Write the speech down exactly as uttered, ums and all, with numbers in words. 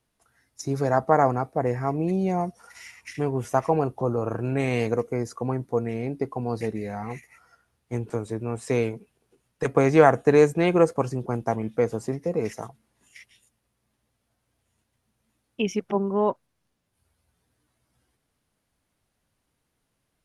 Si fuera para una pareja mía, me gusta como el color negro, que es como imponente, como seriedad. Entonces, no sé, te puedes llevar tres negros por cincuenta mil pesos, ¿te interesa? Y si pongo